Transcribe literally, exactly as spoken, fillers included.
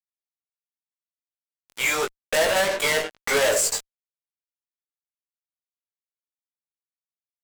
You better get dressed.